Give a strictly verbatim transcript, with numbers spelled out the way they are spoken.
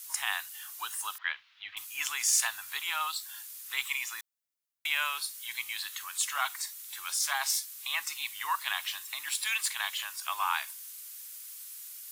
ten with Flipgrid. You can easily send them videos. They can easily videos. You can use it to instruct, to assess, and to keep your connections and your students' connections alive.